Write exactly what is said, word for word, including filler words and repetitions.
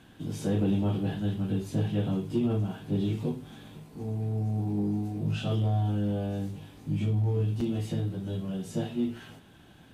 الصعيبة اللي مر بها نجم الرياض الساحلي راهو ديما محتاجينكم، وإن شاء الله الجمهور ديما يساند النجم الرياض الساحلي.